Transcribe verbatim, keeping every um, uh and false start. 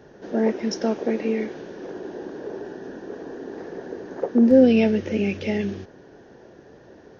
Or I can stop right here. I'm doing everything I can.